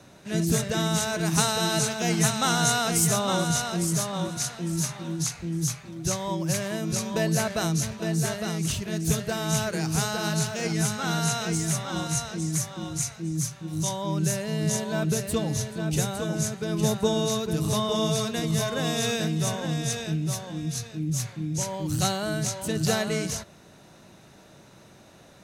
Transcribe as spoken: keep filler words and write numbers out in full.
تو در حلقه مستان دائم به لبم ذکر تو در حلقه مستان خال لب تو کعبه و بود خانه رندان با خط جلی